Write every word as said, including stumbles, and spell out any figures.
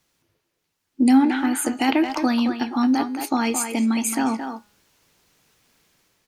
None has a better claim upon that device than myself.